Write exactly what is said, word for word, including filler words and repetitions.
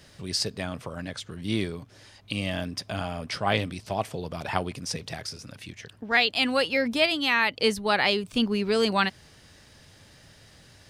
We sit down for our next review and uh, try and be thoughtful about how we can save taxes in the future. Right. And what you're getting at is what I think we really want to